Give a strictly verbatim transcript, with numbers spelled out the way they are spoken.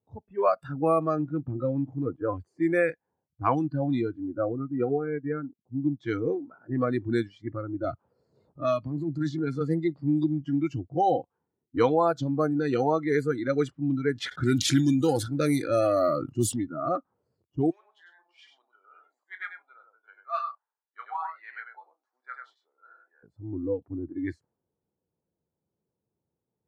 커피와 다과만큼 반가운 코너죠. 씬의 다운타운이 이어집니다. 오늘도 영화에 대한 궁금증 많이 많이 보내주시기 바랍니다. 아, 방송 들으시면서 생긴 궁금증도 좋고 영화 전반이나 영화계에서 일하고 싶은 분들의 그런 질문도 상당히 아, 좋습니다. 좋은 질문 주신 분들, 소개된 분들한테 저희가 영화 예매권 두 장씩을 선물로 보내드리겠습니다.